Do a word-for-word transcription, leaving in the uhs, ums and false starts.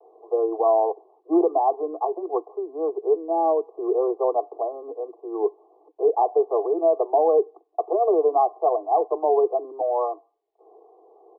very well. You would imagine, I think we're two years in now to Arizona playing into, at this arena, the Mullet. Apparently they're not selling out the Mullet anymore.